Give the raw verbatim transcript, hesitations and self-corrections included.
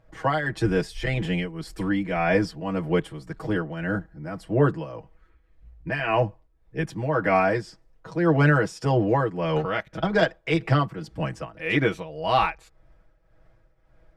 Prior to this changing, it was three guys, one of which was the clear winner, and that's Wardlow. Now, it's more guys. Clear winner is still Wardlow. Correct. I've got eight confidence points on it. Eight is a lot.